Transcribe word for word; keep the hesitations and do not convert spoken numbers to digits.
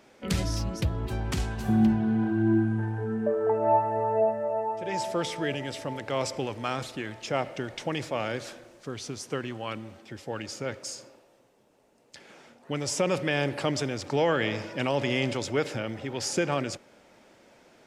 in this season. Today's first reading is from the Gospel of Matthew, chapter twenty-five, verses thirty-one through forty-six. When the Son of Man comes in his glory and all the angels with him, he will sit on his